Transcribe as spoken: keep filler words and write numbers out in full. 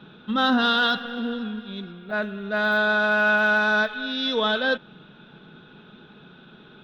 أمهاتهم إلا اللائي ولد